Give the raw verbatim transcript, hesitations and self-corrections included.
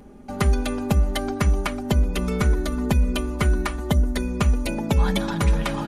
one hundred